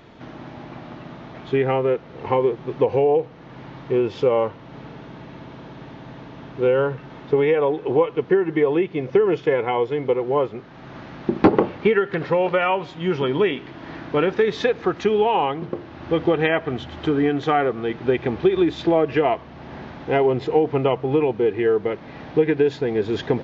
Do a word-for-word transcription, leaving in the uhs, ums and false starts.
See how that how the, the hole is uh, there. So we had a, what appeared to be a leaking thermostat housing, but it wasn't. Heater control valves usually leak, but if they sit for too long, look what happens to the inside of them. They, they completely sludge up. That one's opened up a little bit here, but look at this thing. Is this